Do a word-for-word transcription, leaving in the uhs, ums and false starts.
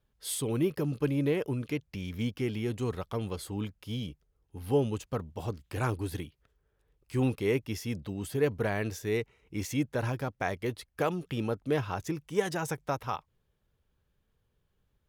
Sony company نے ان کے T V کے لیے جو رقم وصول کی وہ مجھ پر بہت گراں گزری، کیونکہ کسی دوسرے برانڈ سے اسی طرح کا پیکیج کم قیمت میں حاصل کیا جا سکتا تھا۔